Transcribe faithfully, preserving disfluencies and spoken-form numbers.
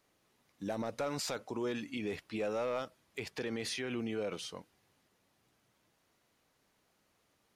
La matanza cruel y despiadada estremeció el universo.